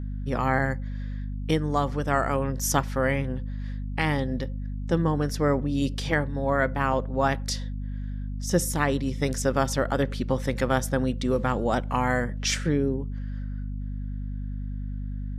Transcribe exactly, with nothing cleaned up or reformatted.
We are in love with our own suffering and the moments where we care more about what society thinks of us or other people think of us than we do about what our true